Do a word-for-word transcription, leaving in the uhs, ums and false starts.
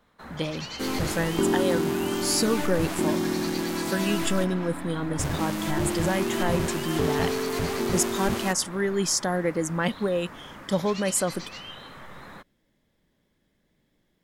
day, my friends. I am so grateful for you joining with me on this podcast as I tried to do that. This podcast really started as my way to hold myself accountable